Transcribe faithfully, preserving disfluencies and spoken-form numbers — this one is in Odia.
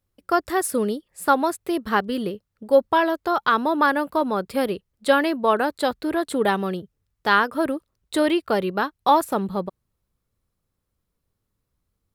ଏକଥା ଶୁଣି ସମସ୍ତେ ଭାବିଲେ, ଗୋପାଳ ତ ଆମମାନଙ୍କ ମଧ୍ୟରେ ଜଣେ ବଡ଼ ଚତୁର ଚୂଡ଼ାମଣି, ତା’ ଘରୁ ଚୋରୀ କରିବା ଅସମ୍ଭବ ।